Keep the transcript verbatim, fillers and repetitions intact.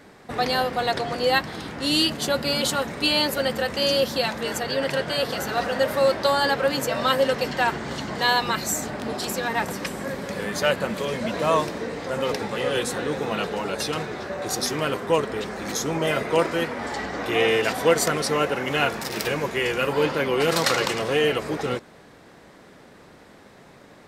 Acompañado con la comunidad, y yo que ellos piensan una estrategia, pensaría una estrategia, se va a prender fuego toda la provincia, más de lo que está, nada más. Muchísimas gracias. Eh, ya están todos invitados, tanto los compañeros de salud como la población, que se sumen a los cortes, que se sumen a los cortes, que la fuerza no se va a terminar, que tenemos que dar vuelta al gobierno para que nos dé lo justo en el